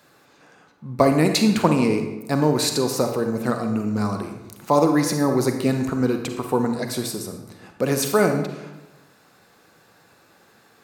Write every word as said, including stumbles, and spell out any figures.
By nineteen twenty-eight, Emma was still suffering with her unknown malady. Father Riesinger was again permitted to perform an exorcism, but his friend,